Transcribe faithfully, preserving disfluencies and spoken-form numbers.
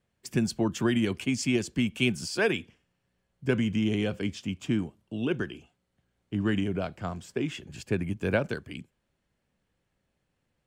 ten Sports Radio, K C S P, Kansas City, W D A F H D two, Liberty, a radio dot com station. Just had to get that out there, Pete.